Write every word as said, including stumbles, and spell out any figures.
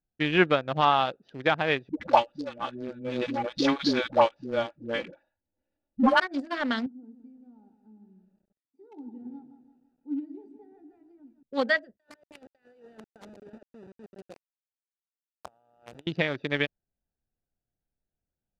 去日本的话，暑假还得去考试嘛，就是那些什么修士考试啊之类的。那你这个还蛮可惜的，嗯。其实我觉得，我觉得就现在在这个，我在这待的有点烦，我觉得。呃，你以前有去那边？